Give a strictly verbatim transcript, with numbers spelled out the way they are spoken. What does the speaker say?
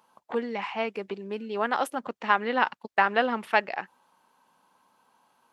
كل حاجة بالملي، وانا اصلا كنت هعمل لها كنت عامله لها مفاجأة.